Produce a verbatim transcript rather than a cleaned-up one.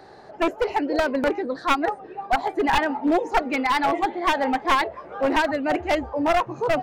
فزت الحمد لله بالمركز الخامس، واحس اني انا مو مصدقه اني انا وصلت لهذا المكان ولهذا المركز، ومره فخوره